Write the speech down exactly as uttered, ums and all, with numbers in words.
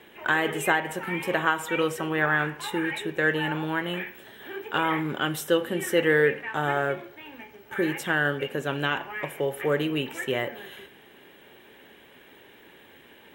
I decided to come to the hospital somewhere around two, two thirty in the morning. Um, I'm still considered uh, preterm because I'm not a full forty weeks yet.